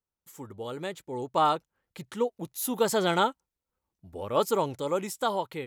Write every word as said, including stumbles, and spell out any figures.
Football match पळोवपाक कितलों उत्सूक आसां जाणा. बरोच रंगतलो दिसता हो खेळ.